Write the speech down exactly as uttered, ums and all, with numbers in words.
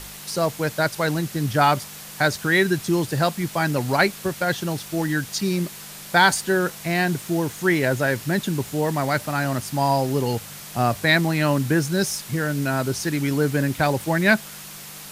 yourself with. That's why LinkedIn Jobs has created the tools to help you find the right professionals for your team faster and for free. As I've mentioned before, my wife and I own a small little uh, family-owned business here in uh, the city we live in in California.